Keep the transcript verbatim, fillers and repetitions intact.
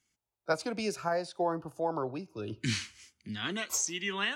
That's going to be his highest scoring performer weekly. No, not CeeDee Lamb.